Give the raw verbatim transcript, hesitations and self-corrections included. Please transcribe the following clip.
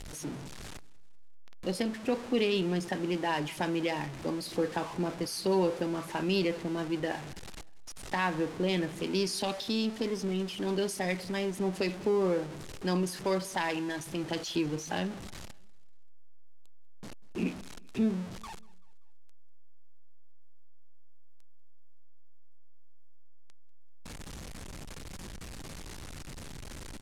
assim. Eu sempre procurei uma estabilidade familiar. Vamos suportar para uma pessoa, ter uma família, ter uma vida estável, plena, feliz. Só que, infelizmente, não deu certo, mas não foi por não me esforçar aí nas tentativas, sabe?